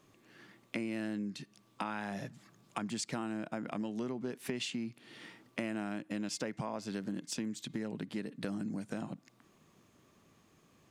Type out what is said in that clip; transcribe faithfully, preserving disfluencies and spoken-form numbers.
and I, I'm just kind of, I'm, I'm a little bit fishy, and I, and I stay positive, and it seems to be able to get it done without